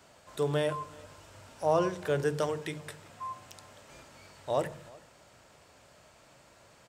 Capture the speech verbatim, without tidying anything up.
तो मैं ऑल कर देता हूँ टिक। और